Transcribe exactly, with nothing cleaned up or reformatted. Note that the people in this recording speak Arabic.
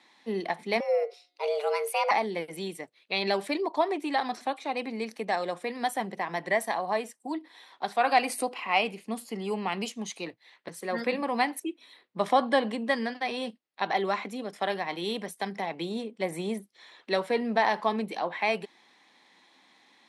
الأفلام الرومانسية بقى اللذيذة، يعني لو فيلم كوميدي لأ ما اتفرجش عليه بالليل كده، أو لو فيلم مثلًا بتاع مدرسة أو high school أتفرج عليه الصبح عادي في نُص اليوم ما عنديش مشكلة، بس لو إمم. فيلم رومانسي بافضّل جدًا إن أنا إيه، أبقى لوحدي باتفرج عليه، باستمتع بيه، لذيذ. لو فيلم بقى كوميدي أو حاجة